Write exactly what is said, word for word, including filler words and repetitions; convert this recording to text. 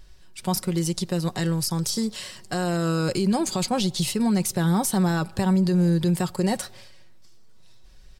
Je pense que les équipes, elles, ont, elles l'ont senti. Euh, et non, franchement, j'ai kiffé mon expérience. Ça m'a permis de me, de me faire connaître.